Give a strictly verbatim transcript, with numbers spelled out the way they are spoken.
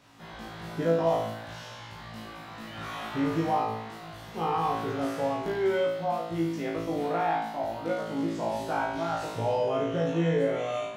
ทีละตอนทีที่ว่าอ้าวทีละตอนคือพอทีมเสียประตูแรกต่อด้วยประตูที่สองการว่าบอลมาดิเกนเย่